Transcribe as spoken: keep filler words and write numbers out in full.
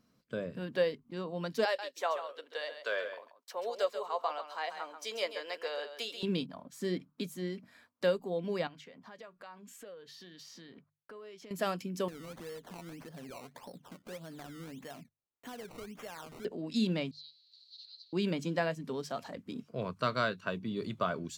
对对不对？就是我们最爱比较了，对不对？对。宠物的富豪榜的排行，今年的那个第一名哦，是一只德国牧羊犬，它叫冈瑟士士。各位线上的听众有没有觉得它名字很绕口，对，很难念这样？它的身价是五亿美金，五亿美金大概是多少台币？哇，大概台币有一百五十